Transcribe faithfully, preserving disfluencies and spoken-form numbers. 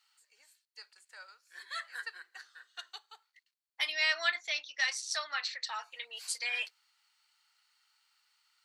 he's dipped his toes. He's dipped... Anyway, I want to thank you guys so much for talking to me today.